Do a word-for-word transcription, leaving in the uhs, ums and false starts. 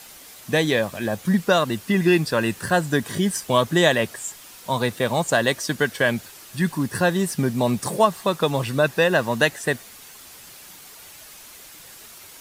D'ailleurs, la plupart des pilgrims sur les traces de Chris font appeler Alex, en référence à Alex Supertramp. Du coup, Travis me demande trois fois comment je m'appelle avant d'accepter.